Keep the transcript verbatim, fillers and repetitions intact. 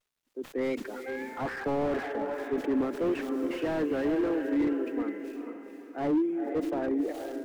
Pepeca, a força, porque matou os policiais aí não vimos, mano. Aí, epa, aí.